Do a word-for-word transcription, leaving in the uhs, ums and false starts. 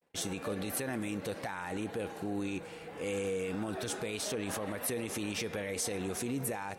di condizionamento tali per cui eh, molto spesso l'informazione finisce per essere liofilizzata.